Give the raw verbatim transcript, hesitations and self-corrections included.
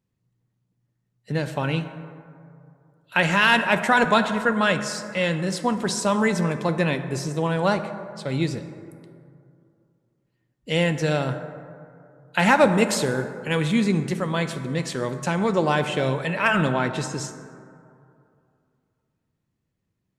Isn't that funny? I had, I've tried a bunch of different mics, and this one, for some reason, when I plugged in, I, this is the one I like, so I use it. And uh, I have a mixer, and I was using different mics with the mixer over the time of the live show, and I don't know why, just this.